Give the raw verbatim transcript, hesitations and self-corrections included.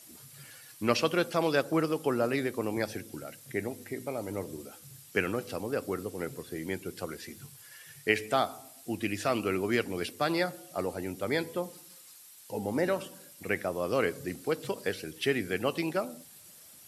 Nosotros estamos de acuerdo con la Ley de Economía Circular, que no quepa la menor duda, pero no estamos de acuerdo con el procedimiento establecido. Está utilizando el Gobierno de España a los ayuntamientos como meros recaudadores de impuestos, es el sheriff de Nottingham,